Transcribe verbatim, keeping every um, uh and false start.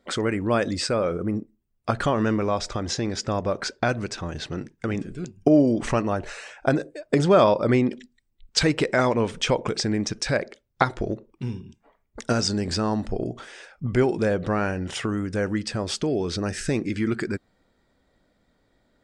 already, rightly so. I mean, I can't remember last time seeing a Starbucks advertisement. I mean, all frontline. And as well, I mean, take it out of chocolates and into tech. Apple, mm. as an example, built their brand through their retail stores. And I think if you look at the